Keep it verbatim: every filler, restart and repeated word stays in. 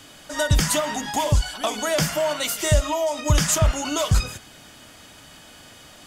Love this jungle book, a rare form, they stare long with a troubled look.